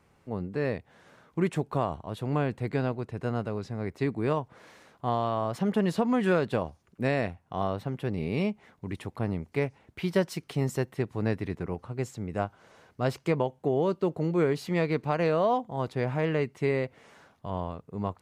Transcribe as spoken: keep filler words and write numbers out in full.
건데 우리 조카 어, 정말 대견하고 대단하다고 생각이 들고요. 어, 삼촌이 선물 줘야죠. 네, 어, 삼촌이 우리 조카님께 피자 치킨 세트 보내드리도록 하겠습니다. 맛있게 먹고 또 공부 열심히 하길 바래요. 어, 저희 하이라이트의 어, 음악